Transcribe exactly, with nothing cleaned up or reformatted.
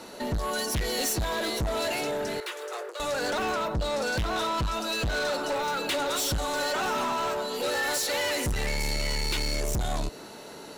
It's not a party. Blow it up, blow it up. Look, walk, walk, show it off. When I shake things,